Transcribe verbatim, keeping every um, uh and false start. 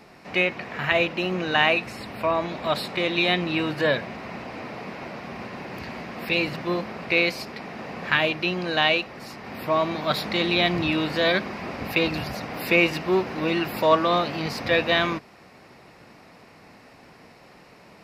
State hiding likes from Australian user. Facebook test hiding likes from Australian user. Facebook will follow Instagram.